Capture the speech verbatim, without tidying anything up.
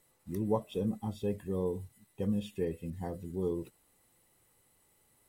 You'll watch them as they grow, demonstrating how the world